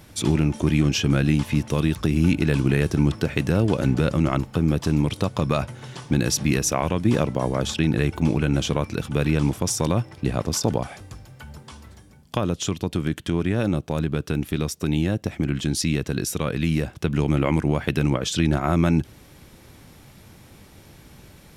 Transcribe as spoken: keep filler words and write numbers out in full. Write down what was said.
مسؤول كوري شمالي في طريقه إلى الولايات المتحدة، وأنباء عن قمة مرتقبة. من اس بي اس عربي أربعة وعشرين إليكم أولى النشرات الإخبارية المفصلة لهذا الصباح. قالت شرطة فيكتوريا أن طالبة فلسطينية تحمل الجنسية الإسرائيلية تبلغ من العمر واحد وعشرين عاما